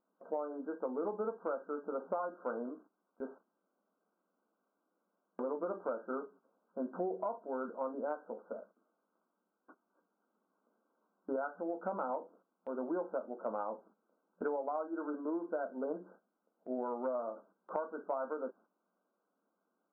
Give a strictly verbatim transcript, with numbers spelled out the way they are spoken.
Applying just a little bit of pressure to the side frame, just a little bit of pressure, and pull upward on the axle set. The axle will come out, or the wheel set will come out. It will allow you to remove that lint or uh, carpet fiber that's